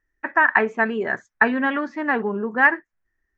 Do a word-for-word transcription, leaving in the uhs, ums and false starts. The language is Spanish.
Hay salidas. ¿Hay una luz en algún lugar?